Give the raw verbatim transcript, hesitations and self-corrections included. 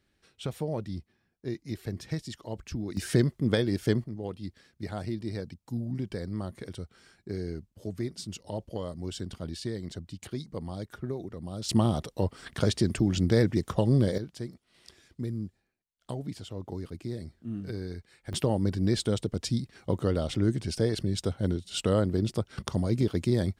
så får de øh, et fantastisk optur i femten, valget i femten, hvor de, vi har hele det her, det gule Danmark, altså øh, provinsens oprør mod centraliseringen, som de griber meget klogt og meget smart, og Kristian Thulesen Dahl bliver kongen af alting. Men afviser så at gå i regering. Mm. Øh, han står med det næststørste parti og gør Lars Løkke til statsminister. Han er større end Venstre, kommer ikke i regering.